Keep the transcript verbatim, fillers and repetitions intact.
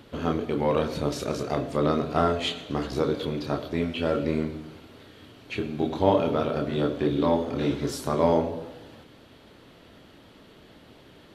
هم عبارت هست از اولا اشک محضرتون تقدیم کردیم که بکاء بر ابی عبدالله علیه السلام